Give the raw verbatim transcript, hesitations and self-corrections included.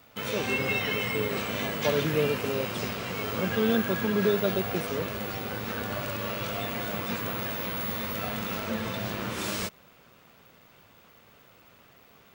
পরে ভিডিওতে চলে যাচ্ছে। তুমি যখন প্রথম ভিডিওটা দেখতেছো